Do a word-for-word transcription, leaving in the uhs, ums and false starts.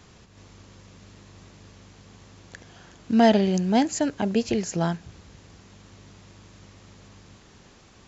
мэрилин мэнсон обитель зла